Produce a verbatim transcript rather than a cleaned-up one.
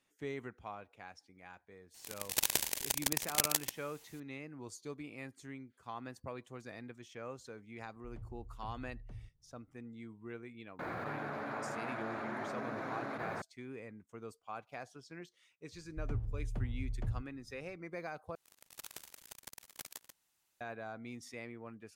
favorite podcasting app is. So if you miss out on the show, tune in. We'll still be answering comments probably towards the end of the show. So if you have a really cool comment, something you really, you know, outstanding, go review yourself on the podcast too. And for those podcast listeners, it's just another place for you to come in and say, hey, maybe I got a question that uh, me and Sammy want to discuss.